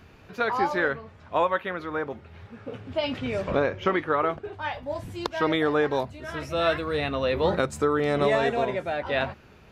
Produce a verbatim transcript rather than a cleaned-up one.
The taxi's here. All of our cameras are labeled. Thank you. Hey, show me, Corrado. Alright, we'll see you guys. Show me your label. This is uh, the Rihanna label. That's the Rihanna yeah, label. Yeah, I know how to get back, yeah.